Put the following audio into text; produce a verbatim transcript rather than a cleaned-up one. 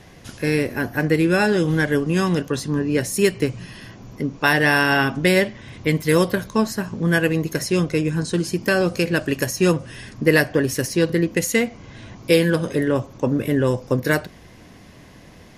eh, han derivado en una reunión el próximo día siete para ver, entre otras cosas, una reivindicación que ellos han solicitado, que es la aplicación de la actualización del I P C en los, en los, en los contratos.